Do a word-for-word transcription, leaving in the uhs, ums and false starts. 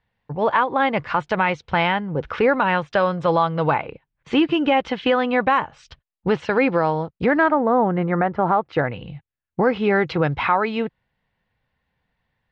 We'll outline a customized plan with clear milestones along the way, so you can get to feeling your best. With Cerebral, you're not alone in your mental health journey. We're here to empower you